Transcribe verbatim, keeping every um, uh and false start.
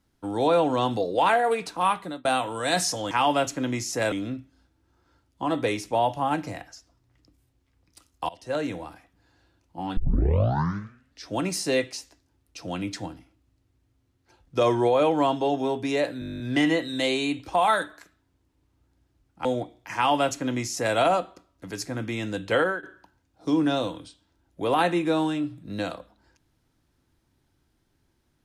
Royal Rumble. Why are we talking about wrestling? How that's going to be set on a baseball podcast? I'll tell you why. On twenty-sixth, twenty twenty, the Royal Rumble will be at Minute Maid Park. I don't know how that's going to be set up. If it's going to be in the dirt, who knows? Will I be going? No.